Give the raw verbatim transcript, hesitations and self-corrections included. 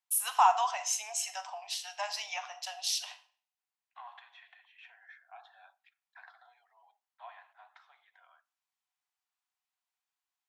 死法都很新奇的同时，但是也很真实。哦，对对对，确实是，而且他可能有时候导演他特意的